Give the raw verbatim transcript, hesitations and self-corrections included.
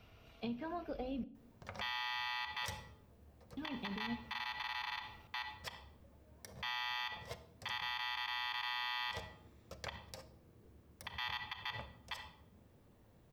އެކަމަކު އެއީ ބިހުން އެދުމުން